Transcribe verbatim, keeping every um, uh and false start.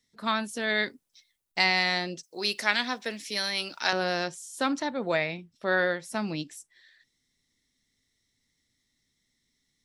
concert, and we kind of have been feeling uh, some type of way for some weeks.